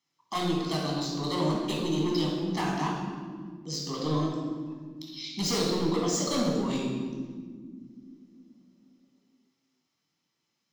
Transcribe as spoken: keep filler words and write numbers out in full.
ogni puntata dello Sbrodolone, e quindi l'ultima puntata Sbrodolone. Mi chiedo comunque, ma secondo voi